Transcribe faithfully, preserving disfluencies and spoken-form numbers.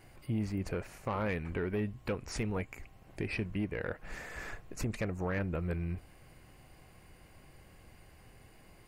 easy to find, or they don't seem like they should be there. It seems kind of random and